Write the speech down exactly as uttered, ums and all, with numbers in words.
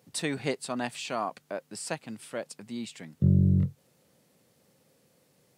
two hits on F sharp at the second fret of the E string.